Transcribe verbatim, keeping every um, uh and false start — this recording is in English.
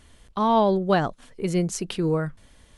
All wealth is insecure.